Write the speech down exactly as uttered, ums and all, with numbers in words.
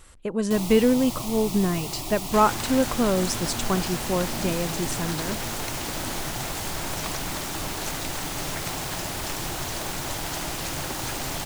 It was a bitterly cold night that brought to a close this twenty-fourth day of December.